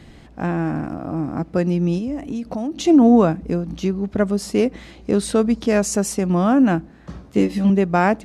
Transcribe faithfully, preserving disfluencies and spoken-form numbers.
a, a pandemia e continua. Eu digo para você, eu soube que essa semana teve um debate